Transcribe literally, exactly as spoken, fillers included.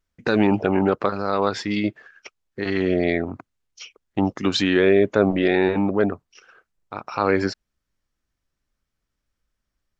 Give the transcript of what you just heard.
También, también me ha pasado así, eh, inclusive también, bueno, a, a veces